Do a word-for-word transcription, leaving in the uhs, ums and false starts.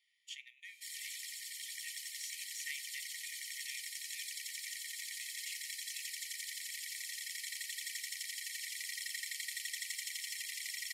watching a movie,